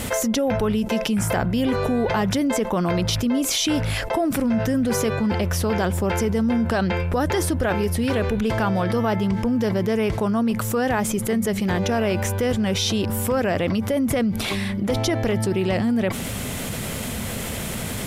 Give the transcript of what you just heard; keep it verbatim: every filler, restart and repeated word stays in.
geopolitic instabil, cu agenți economici timizi și confruntându-se cu un exod al forței de muncă. Poate supraviețui Republica Moldova din punct de vedere economic fără asistență financiară externă și fără remitențe? De ce prețurile în Republica